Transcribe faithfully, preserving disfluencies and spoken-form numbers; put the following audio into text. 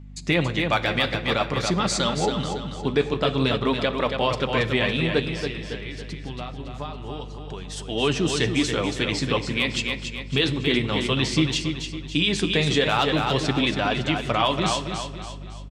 Sistema de pagamento por aproximação ou não. O deputado lembrou que a proposta prevê ainda que seja estipulado o valor, pois hoje o serviço é oferecido ao cliente, mesmo que ele não solicite, e isso tem gerado possibilidade de fraudes